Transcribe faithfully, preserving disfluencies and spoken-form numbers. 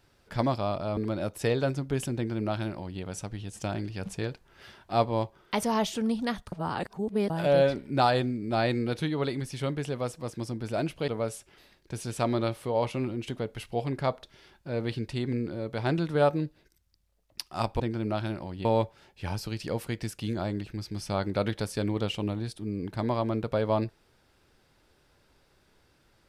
Kamera. Ähm, man erzählt dann so ein bisschen und denkt dann im Nachhinein, oh je, was habe ich jetzt da eigentlich erzählt? Aber also hast du nicht nach der äh, Nein, nein. Natürlich überlegen wir sich schon ein bisschen, was, was man so ein bisschen anspricht. Oder was, das, das haben wir dafür auch schon ein Stück weit besprochen gehabt, äh, welchen Themen äh, behandelt werden. Aber denkt dann im Nachhinein, oh je, oh, ja, so richtig aufgeregt, das ging eigentlich, muss man sagen. Dadurch, dass ja nur der Journalist und ein Kameramann dabei waren.